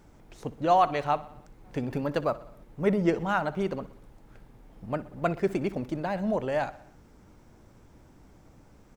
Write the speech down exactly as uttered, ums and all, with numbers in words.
สุดยอดเลยครับถึงถึงมันจะแบบไม่ได้เยอะมากนะพี่แต่มันมันมันคือสิ่งที่ผมกินได้ทั้งหมดเลยอะ